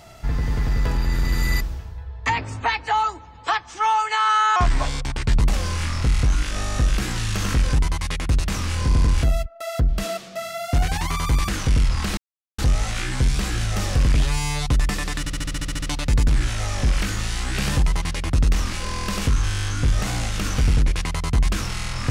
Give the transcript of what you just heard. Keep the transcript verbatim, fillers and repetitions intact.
Expecto Patronum!